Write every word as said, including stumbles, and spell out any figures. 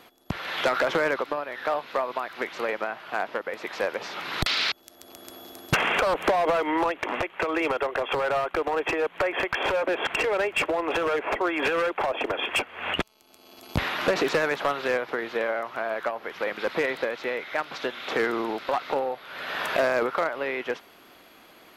Doncaster Radio, good morning. Golf Bravo Mike Victor Lima uh, for a basic service. Golf Bravo Mike Victor Lima, Doncaster Radar, good morning to you. Basic service Q N H one zero three zero, pass your message. Basic service one zero three zero, uh, Golf Victor Lima is a P A thirty-eight, Gamston to Blackpool. Uh, we're currently just